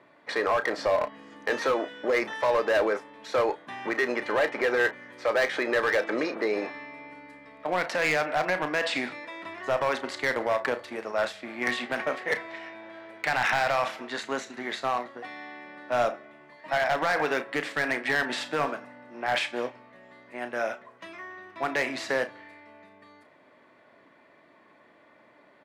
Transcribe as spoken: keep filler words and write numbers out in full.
in Arkansas. And so Wade followed that with, so we didn't get to write together, so I've actually never got to meet Dean. I want to tell you, I've, I've never met you, because I've always been scared to walk up to you the last few years you've been up here. Kind of hide off and just listen to your songs. But uh, I, I write with a good friend named Jeremy Spillman in Nashville. And uh, one day he said,